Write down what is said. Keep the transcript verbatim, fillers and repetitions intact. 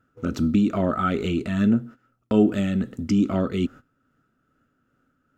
That's B R I A N O N D R A.